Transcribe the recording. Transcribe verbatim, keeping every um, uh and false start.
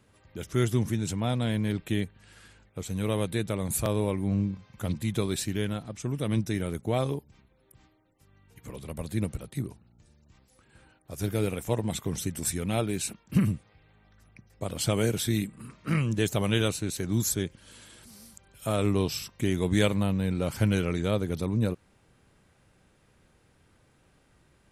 Después de un fin de semana en el que la señora Batet ha lanzado algún cantito de sirena absolutamente inadecuado y por otra parte inoperativo, acerca de reformas constitucionales para saber si de esta manera se seduce a los que gobiernan en la Generalidad de Cataluña.